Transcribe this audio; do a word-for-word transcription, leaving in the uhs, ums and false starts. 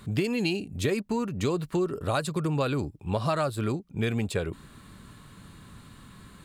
దీనిని జైపూర్, జోధ్పూర్ రాజకుటుంబాలు, మహారాజులు నిర్మించారు.